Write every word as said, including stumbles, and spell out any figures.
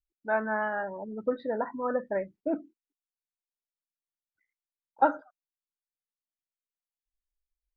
لا أنا ما باكلش لا لحمة ولا فراخ أصلًا.